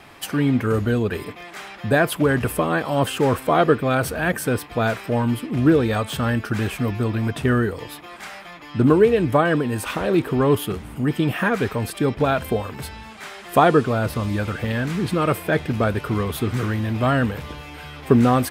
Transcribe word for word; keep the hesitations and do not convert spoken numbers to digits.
extreme durability. That's where Defy offshore fiberglass access platforms really outshine traditional building materials. The marine environment is highly corrosive, wreaking havoc on steel platforms. Fiberglass, on the other hand, is not affected by the corrosive marine environment. From non